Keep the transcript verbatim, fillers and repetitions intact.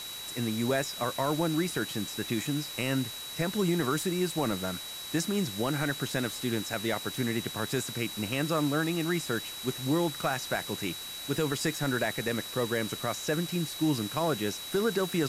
In the U S are R one research institutions, and Temple University is one of them. This means one hundred percent of students have the opportunity to participate in hands-on learning and research with world-class faculty. With over six hundred academic programs across seventeen schools and colleges, Philadelphia's